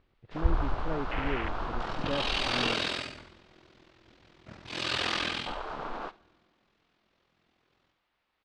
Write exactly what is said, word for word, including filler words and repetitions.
It may be clay to you, but it's death to me.